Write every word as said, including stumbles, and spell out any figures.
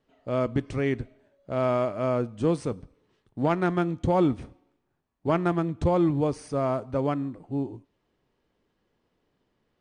uh, betrayed uh, uh, Joseph. One among twelve. One among twelve was uh, the one who